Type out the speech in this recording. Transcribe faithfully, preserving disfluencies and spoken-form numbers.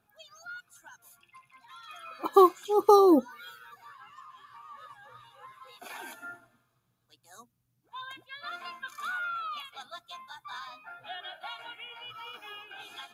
Oh, oh. We do? Well, if you're looking for fun, yes, we're looking for fun.